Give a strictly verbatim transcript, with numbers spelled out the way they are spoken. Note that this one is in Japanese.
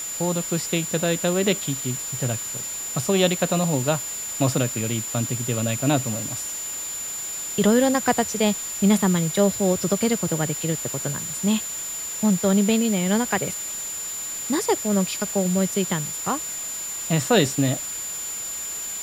購読していただいた上で聞いていただくと、まあ、そういうやり方の方が、まあ、おそらくより一般的ではないかなと思います。いろいろな形で皆様に情報を届けることができるってことなんですね。本当に便利な世の中です。なぜこの企画を思いついたんですか？えそうですね